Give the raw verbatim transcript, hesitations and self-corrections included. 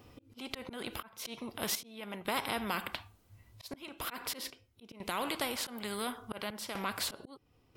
lige dykke ned i praktikken og sige, jamen hvad er magt? Sådan helt praktisk i din dagligdag som leder, hvordan ser magt så ud?